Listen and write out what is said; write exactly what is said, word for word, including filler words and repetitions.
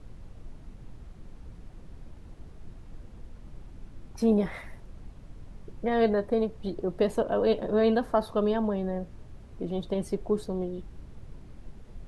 Tinha. Eu ainda tenho, que pedir- eu penso, eu eu ainda faço com a minha mãe, né? A gente tem esse costume